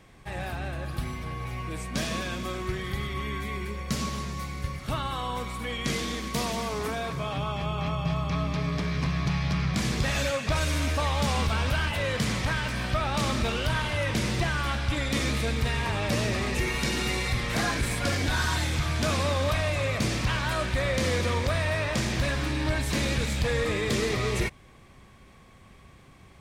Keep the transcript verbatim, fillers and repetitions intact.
This memory haunts me forever. Better run for my life, hide from the light, dark is the night. Deep cuts the night. No way I'll get away, memories here to stay.